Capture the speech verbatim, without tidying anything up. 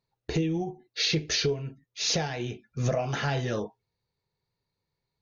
Puw Sipsiwn Llai Fronhaul.